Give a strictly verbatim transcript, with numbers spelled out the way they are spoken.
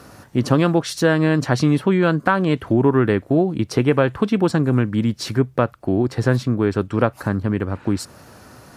이 정연복 시장은 자신이 소유한 땅에 도로를 내고 이 재개발 토지 보상금을 미리 지급받고 재산 신고에서 누락한 혐의를 받고 있습니다.